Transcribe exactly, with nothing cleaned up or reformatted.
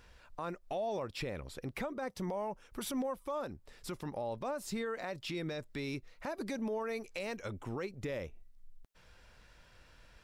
on all our channels. And come back tomorrow for some more fun. So from all of us here at G M F B, have a good morning and a great day.